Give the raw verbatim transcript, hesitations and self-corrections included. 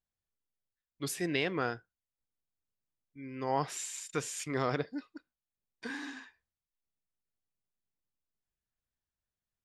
No cinema? Nossa senhora.